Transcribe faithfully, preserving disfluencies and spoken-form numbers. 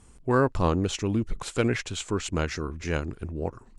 whereupon Mister Lupex finished his first measure of gin and water.